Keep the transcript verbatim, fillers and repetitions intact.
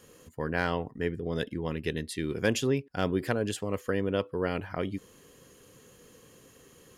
for now, maybe the one that you want to get into eventually. Um, we kind of just want to frame it up around how you